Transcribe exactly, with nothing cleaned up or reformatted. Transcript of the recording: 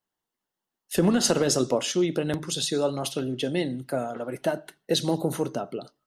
Fem una cervesa al porxo i prenem possessió del nostre allotjament, que, la veritat, és molt confortable.